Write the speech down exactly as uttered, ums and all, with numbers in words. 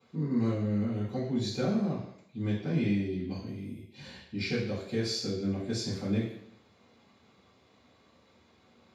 Mmh, heu, un compositeur qui maintenant est bon, il il est chef d'orchestre d'un orchestre symphonique.